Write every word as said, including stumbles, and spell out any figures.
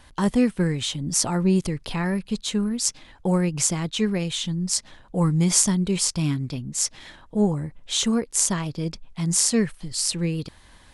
Other versions are either caricatures or exaggerations or misunderstandings or short-sighted and surface reading.